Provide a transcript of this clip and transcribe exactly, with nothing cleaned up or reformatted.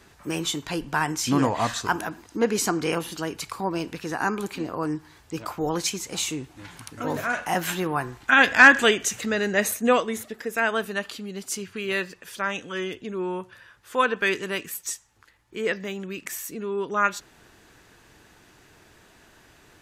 mention pipe bands here. No, no, absolutely. Um, maybe somebody else would like to comment, because I'm looking at on the yeah. qualities issue yeah. of I, everyone. I, I'd like to come in on this, not least because I live in a community where, frankly, you know, for about the next eight or nine weeks, you know, large